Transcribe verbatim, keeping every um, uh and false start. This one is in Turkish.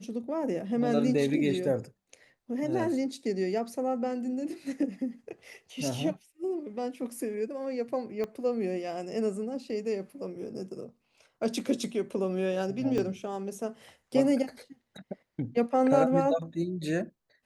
Çocuk var ya, hemen Onların linç devri geçti geliyor. artık. Hemen Evet. linç geliyor. Yapsalar ben dinledim de. Keşke Aha. yapsalar ama ben çok seviyordum ama yapam yapılamıyor yani. En azından şeyde yapılamıyor. Nedir o? Açık açık yapılamıyor yani. Bilmiyorum Yani şu an mesela gene bak, gel- yapanlar kara var. mizah deyince